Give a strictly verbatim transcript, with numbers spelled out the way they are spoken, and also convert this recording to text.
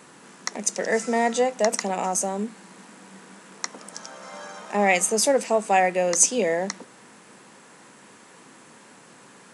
Expert Earth Magic, that's kind of awesome. Alright, so the Sword of Hellfire goes here.